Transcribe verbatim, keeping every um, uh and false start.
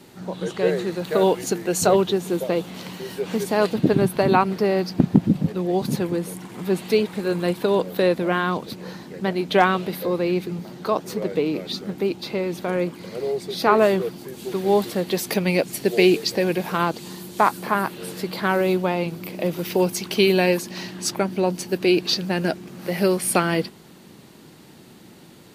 What was going through the thoughts of the soldiers as they, they sailed up and as they landed? The water was, was deeper than they thought further out. Many drowned before they even got to the beach. The beach here is very shallow. The water just coming up to the beach, they would have had backpacks to carry weighing over forty kilos, scramble onto the beach and then up the hillside.